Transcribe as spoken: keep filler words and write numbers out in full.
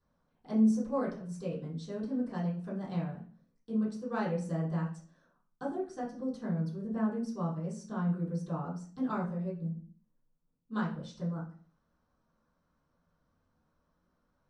And support of the statement showed him a cutting from the Era, in which the writer said that other acceptable terms were the Bounding Suaves, Steingruber's dogs, and Arthur Hignan. Mike wished him luck.